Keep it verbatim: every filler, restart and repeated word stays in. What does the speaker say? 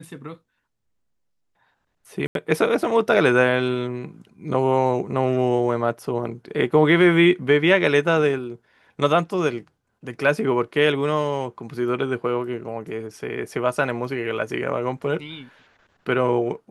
Pro. Sí, eso, eso me gusta caleta, el no, no Uematsu, weón. Eh, como que bebí- bebía caleta del, no tanto del, del clásico, porque hay algunos compositores de juegos que como que se, se basan en música clásica para componer, Sí, pero